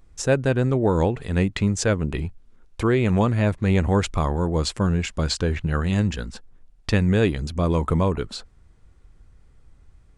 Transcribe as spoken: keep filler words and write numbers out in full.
said that in the world in eighteen seventy, three and one half million horsepower was furnished by stationary engines, ten millions by locomotives.